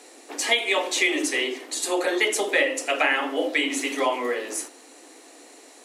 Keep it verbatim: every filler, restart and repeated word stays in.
take the opportunity to talk a little bit about what B B C Drama is.